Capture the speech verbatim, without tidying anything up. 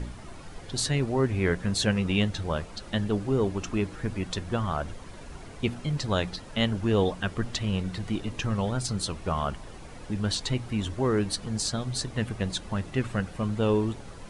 To say a word here concerning the intellect and the will which we attribute to God. If intellect and will appertain to the eternal essence of God, we must take these words in some significance quite different from those